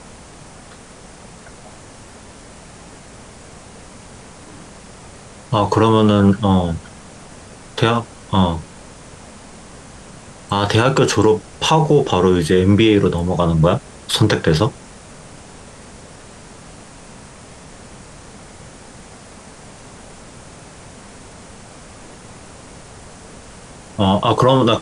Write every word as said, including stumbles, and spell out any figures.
아, 그러면은, 어, 대학, 어, 아, 대학교 졸업하고 바로 이제 엠비에이로 넘어가는 거야? 선택돼서? 어, 아, 그러면 나